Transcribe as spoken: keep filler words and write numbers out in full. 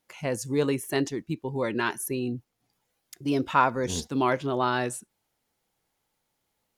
has really centered people who are not seen, the impoverished, mm. the marginalized.